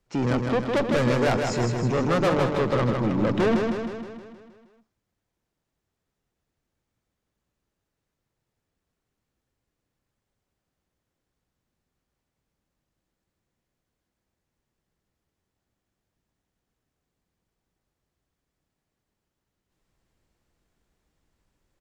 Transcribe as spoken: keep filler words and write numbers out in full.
Tina, tutto bene, grazie. Giornata molto tranquilla, tu?